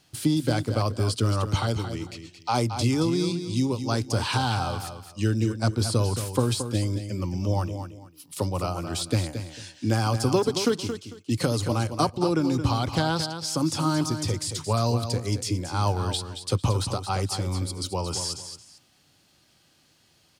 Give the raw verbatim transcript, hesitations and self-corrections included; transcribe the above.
feedback about this during our pilot week. Ideally, you would like to have your new episode first thing in the morning, from what I understand. Now, it's a little bit tricky because when I upload a new podcast, sometimes it takes twelve to eighteen hours to post to iTunes as well as